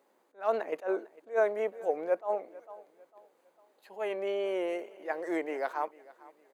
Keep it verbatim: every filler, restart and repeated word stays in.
แล้วไหนจะเรื่องที่ผมจะต้องช่วยหนี้อย่างอื่นอีกอะครับ